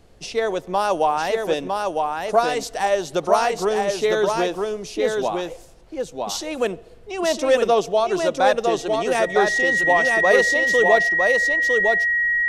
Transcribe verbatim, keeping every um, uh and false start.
Share with my wife, share with and my wife, Christ as the bridegroom as shares, the bridegroom with, shares his with his wife. You see, when you enter see, into those waters of baptism, and you have your sins washed away, essentially washed away, essentially what